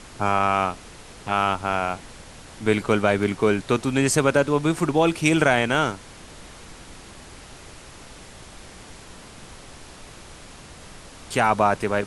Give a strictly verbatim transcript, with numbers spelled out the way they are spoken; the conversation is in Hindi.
हाँ हाँ हाँ। बिल्कुल भाई बिल्कुल। तो तूने जैसे बताया तू अभी फुटबॉल खेल रहा है ना। क्या बात है भाई।